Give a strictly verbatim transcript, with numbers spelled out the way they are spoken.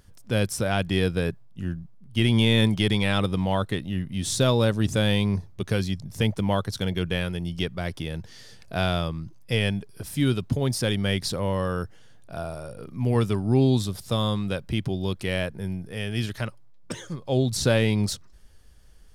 That's the idea that you're getting in, getting out of the market. You you sell everything because you think the market's going to go down, then you get back in. Um, and a few of the points that he makes are uh, more the rules of thumb that people look at, and and these are kind of old sayings.